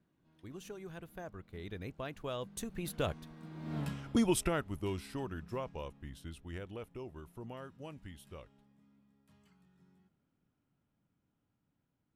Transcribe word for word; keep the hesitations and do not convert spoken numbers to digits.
We will show you how to fabricate an eight by twelve two-piece duct. We will start with those shorter drop-off pieces we had left over from our one-piece duct.